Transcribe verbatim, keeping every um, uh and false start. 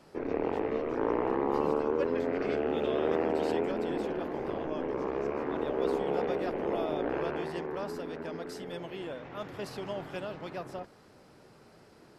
Avec un Maxime Emery impressionnant au freinage, regarde ça.